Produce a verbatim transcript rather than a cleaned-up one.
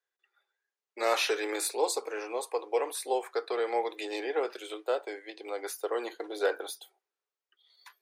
Наше ремесло сопряжено с подбором слов, которые могут генерировать результаты в виде многосторонних обязательств.